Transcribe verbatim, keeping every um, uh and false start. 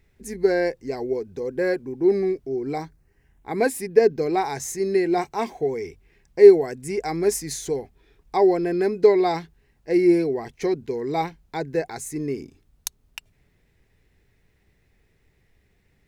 di be yeawɔ dɔ ɖe ɖoɖo nu o la, ame si de dɔ la asi nɛ la axɔe eye wòadi ame si sɔ awɔ nenem dɔ la eye wòatsɔ dɔ la ade asi nɛ.